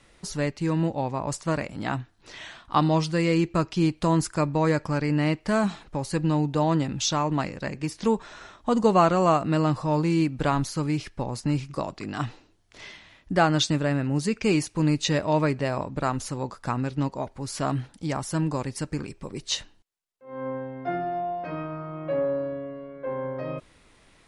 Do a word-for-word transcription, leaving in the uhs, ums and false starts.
Svetio mu ova ostvarenja. A možda je ipak i tonska boja klarineta, posebno u donjem šalmaj registru, odgovarala melanholiji Brahmsovih poznih godina. Današnje vreme muzike ispunit će ovaj deo Brahmsovog kamernog opusa. Ja sam Gorica Pilipović.